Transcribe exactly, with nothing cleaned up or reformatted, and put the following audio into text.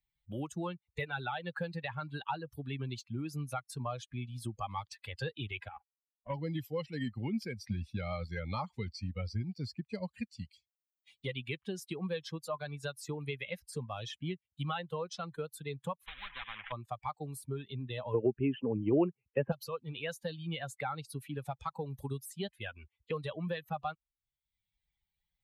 Boot holen, denn alleine könnte der Handel alle Probleme nicht lösen, sagt zum Beispiel die Supermarktkette Edeka. Auch wenn die Vorschläge grundsätzlich ja sehr nachvollziehbar sind, es gibt ja auch Kritik. Ja, die gibt es. Die Umweltschutzorganisation W W F zum Beispiel, die meint, Deutschland gehört zu den Top-Verursachern von Verpackungsmüll in der Europäischen Union. Deshalb sollten in erster Linie erst gar nicht so viele Verpackungen produziert werden. Ja, und der Umweltverband